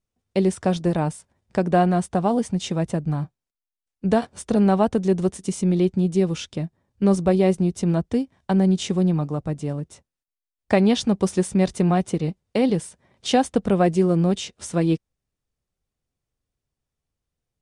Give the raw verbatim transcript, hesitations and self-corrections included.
Элис каждый раз, когда она оставалась ночевать одна. Да, странновато для двадцатисемилетней девушки, но с боязнью темноты она ничего не могла поделать. Конечно, после смерти матери Элис часто проводила ночь в своей